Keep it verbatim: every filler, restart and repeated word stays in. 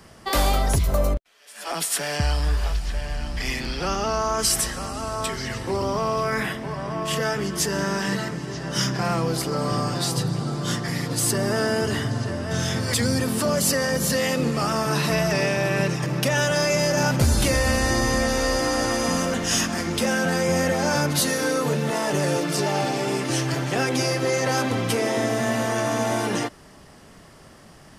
I fell and lost to the war, shot me dead. I was lost and I said to the voices in my head, I'm gonna get up again, I'm gonna get up to another day, I'm not giving up again.